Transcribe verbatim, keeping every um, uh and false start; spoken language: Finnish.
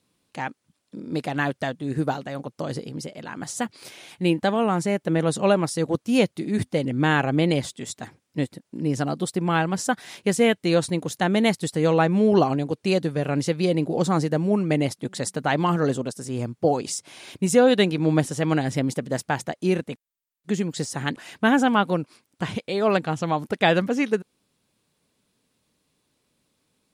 mikä näyttäytyy hyvältä jonkun toisen ihmisen elämässä. Niin tavallaan se, että meillä olisi olemassa joku tietty yhteinen määrä menestystä nyt niin sanotusti maailmassa. Ja se, että jos niin kuin sitä menestystä jollain muulla on jonkun tietyn verran, niin se vie niin kuin osan siitä mun menestyksestä tai mahdollisuudesta siihen pois. Niin se on jotenkin mun mielestä semmoinen asia, mistä pitäisi päästä irti. Kysymyksessähän vähän sama kuin, tai ei ollenkaan sama, mutta käytänpä siltä,